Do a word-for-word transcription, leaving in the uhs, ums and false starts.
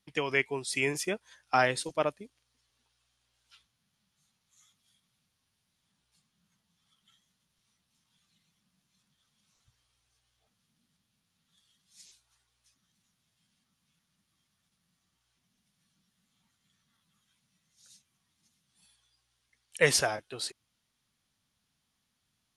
o de conciencia a eso para ti? Exacto, sí.